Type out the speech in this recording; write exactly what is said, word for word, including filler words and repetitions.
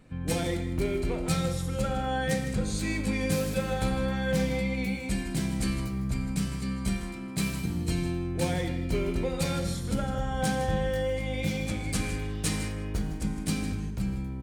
White bird must fly, or she will die. White bird must fly.